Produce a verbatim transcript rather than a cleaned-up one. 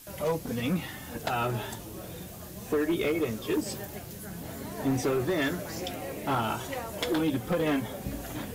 opening of thirty-eight inches, and so then uh, we need to put in